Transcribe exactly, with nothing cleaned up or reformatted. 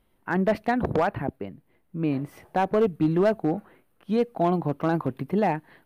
understand what happen means तापर बिलुआ को किए कौन घटना घटी थिला